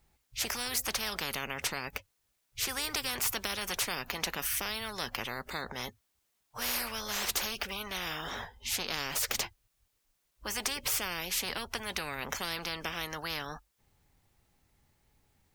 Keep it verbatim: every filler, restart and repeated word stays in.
She closed the tailgate on her truck. She leaned against the bed of the truck and took a final look at her apartment. "Where will life take me now?" she asked. With a deep sigh, she opened the door and climbed in behind the wheel.